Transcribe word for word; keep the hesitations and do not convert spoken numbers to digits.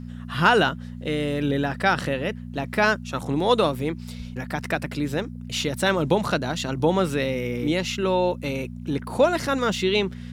הלאה, אה, ללהקה אחרת, להקה שאנחנו מאוד אוהבים, להקת קטקליזם, שיצא עם אלבום חדש, האלבום הזה יש לו, אה, לכל אחד מהשירים,